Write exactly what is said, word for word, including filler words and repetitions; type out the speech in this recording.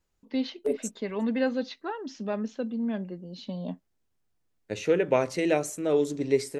Değişik bir fikir. Onu biraz açıklar mısın? Ben mesela bilmiyorum dediğin şeyi. Ya şöyle bahçeyle aslında havuzu birleştiren